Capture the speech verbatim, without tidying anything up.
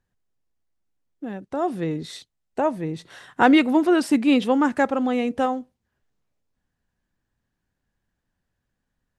É, talvez. Talvez. Amigo, vamos fazer o seguinte, vamos marcar para amanhã então?